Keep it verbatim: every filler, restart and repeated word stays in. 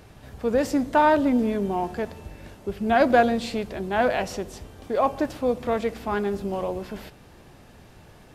For this entirely new market, with no balance sheet and no assets, we opted for a project finance model with a